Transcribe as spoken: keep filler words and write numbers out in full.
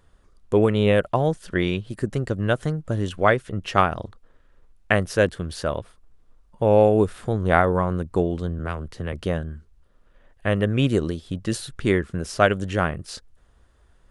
But when he had all three, he could think of nothing but his wife and child, and said to himself, "Oh, if only I were on the Golden Mountain again." And immediately he disappeared from the sight of the giants.